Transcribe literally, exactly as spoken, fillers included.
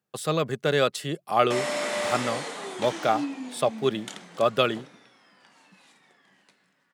ଫସଲ ଭିତରେ ଅଛି ଆଳୁ, ଧାନ, ମକା, ସପୁରୀ, କଦଳୀ